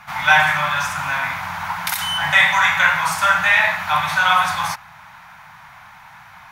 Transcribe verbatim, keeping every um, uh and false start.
ఇలాంటి రోజు వస్తుందని. అంటే ఇప్పుడు ఇక్కడికి వస్తుంటే కమిషనర్ ఆఫీస్కి వస్తుంది